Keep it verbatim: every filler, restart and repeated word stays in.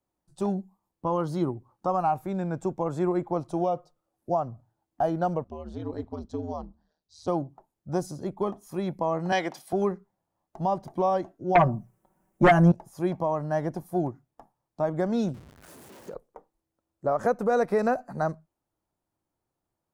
two power zero. طبعا عارفين ان two power zero equal to what? one. أي number power zero equal to one. So this is equal three power negative four multiply one. يعني three power negative four. طيب جميل. لو أخدت بالك هنا احنا